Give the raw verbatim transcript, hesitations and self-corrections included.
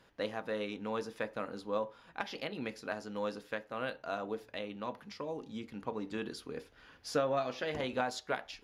they have a noise effect on it as well. Actually, any mixer that has a noise effect on it uh, with a knob control, you can probably do this with. So uh, I'll show you how you guys scratch